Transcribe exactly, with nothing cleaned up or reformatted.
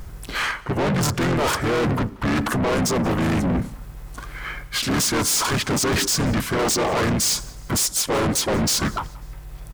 Wir wollen diese Dinge nachher im Gebet gemeinsam bewegen. Ich lese jetzt Richter sechzehn, die Verse eins bis zweiundzwanzig.